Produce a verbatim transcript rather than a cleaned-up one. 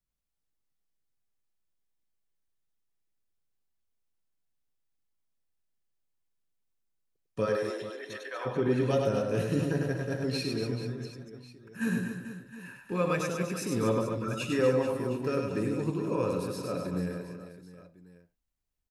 Parei de tirar o purê de batata. O chileno. Pô, mas sabe que sim, o abacate é uma fruta bem gordurosa, você sabe, né?